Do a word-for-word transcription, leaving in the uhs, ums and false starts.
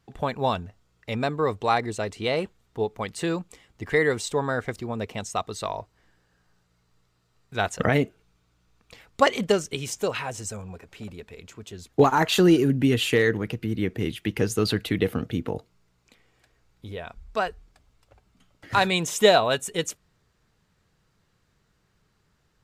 Bullet point one, a member of Blaggers I T A. Bullet point two, the creator of Stormare fifty-one that can't stop us all. That's it. Right. But it does. He still has his own Wikipedia page, which is... Well, actually, it would be a shared Wikipedia page because those are two different people. Yeah, but... I mean, still, it's... it's